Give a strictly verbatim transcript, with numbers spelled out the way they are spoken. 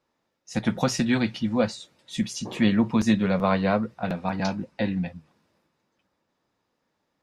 Cette procédure équivaut à substituer l'opposé de la variable à la variable elle-même.